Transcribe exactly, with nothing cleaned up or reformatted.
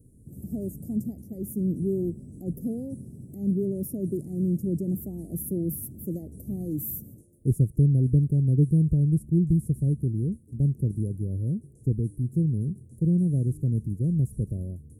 health contact tracing will occur, and we'll also be aiming to identify a source for that case. इस हफ्ते Melbourne का मेडोग्राम primary school भी सफाई के लिए बंद कर दिया गया है, जब एक टीचर में कोरोना वायरस का नतीजा मस्बत आया।